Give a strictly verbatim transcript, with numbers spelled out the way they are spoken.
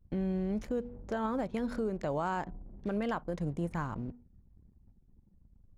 อืม คือจะนอนตั้งแต่เที่ยงคืน แต่ว่ามันไม่หลับจนถึงตี สาม